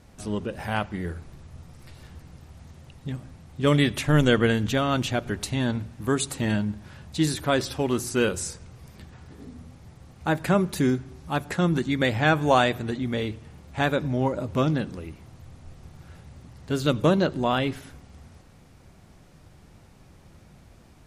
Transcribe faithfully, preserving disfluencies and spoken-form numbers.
a little bit happier. You know, you don't need to turn there, but in John chapter ten, verse ten, Jesus Christ told us this: I've come to I've come that you may have life and that you may have it more abundantly. Does an abundant life